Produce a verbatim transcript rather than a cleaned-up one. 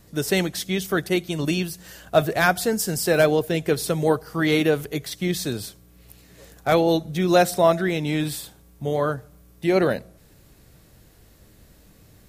the same excuse for taking leaves of absence. Instead, I will think of some more creative excuses. I will do less laundry and use more deodorant.